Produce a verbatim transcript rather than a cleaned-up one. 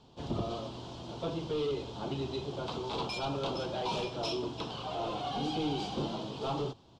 कतिपय हामीले देखेका छौँ राम्रो राम्रो गायक गायिकाहरू निकै राम्रो